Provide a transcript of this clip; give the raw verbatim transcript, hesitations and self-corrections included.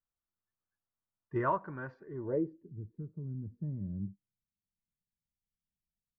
The alchemists erased the circle in the sand.